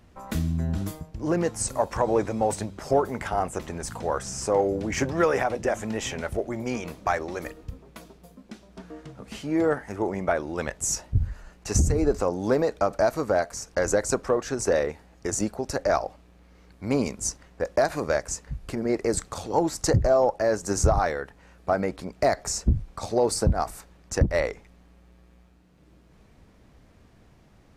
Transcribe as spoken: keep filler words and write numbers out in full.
Limits are probably the most important concept in this course, so we should really have a definition of what we mean by limit. So here is what we mean by limits. To say that the limit of f of x as x approaches a is equal to L means that f of x can be made as close to L as desired by making x close enough to a.